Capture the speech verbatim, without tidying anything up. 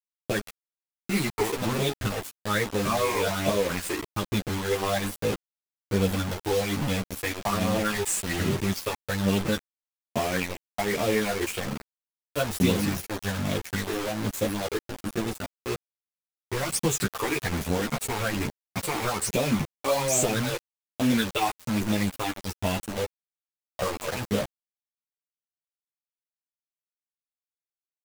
like, mental health, right? When oh, A I, oh, I see. How people realize that they live in a world even at the same time. Oh, I see. Everybody's suffering a little bit. I, I, I understand. I'm still used for Jeremiah Tree along with several other countries. You're not supposed to credit him for it. That's not how you, that's not how it's done. Oh, so I'm, I'm going to dock him as many times as possible. Okay. Yeah.